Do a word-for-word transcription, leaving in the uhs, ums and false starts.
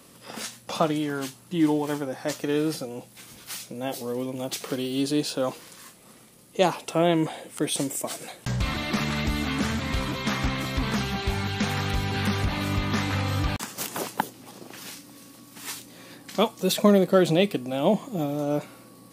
putty or butyl, whatever the heck it is, and, and that row, then that's pretty easy. So yeah, time for some fun. Well, this corner of the car is naked now. Uh,